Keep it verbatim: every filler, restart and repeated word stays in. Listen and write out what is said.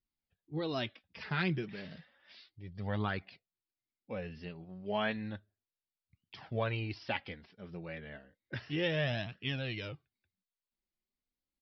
We're like kind of there. We're like, what is it? One twenty seconds of the way there. Yeah. Yeah, there you go.